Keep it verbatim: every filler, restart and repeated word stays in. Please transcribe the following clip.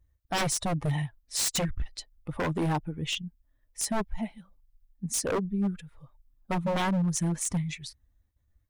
I stood there, stupid, before the apparition, so pale and so beautiful, of Mademoiselle Stangerson.